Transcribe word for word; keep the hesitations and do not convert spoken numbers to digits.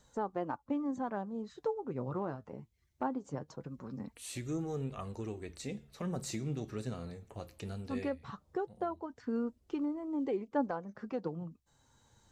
진짜 맨 앞에 있는 사람이 수동으로 열어야 돼. 파리 지하철은 문을. 지금은 안 그러겠지? 설마 지금도 그러진 않을 것 같긴 한데. 그게 바뀌었다고 어. 듣기는 했는데 일단 나는 그게 너무